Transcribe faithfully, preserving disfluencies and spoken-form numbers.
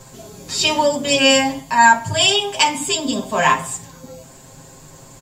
She will be uh, playing and singing for us.